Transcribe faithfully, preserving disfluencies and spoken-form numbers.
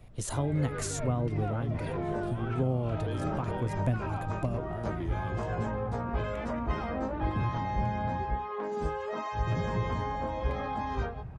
His whole neck swelled with anger. He roared and his back was bent like a bow.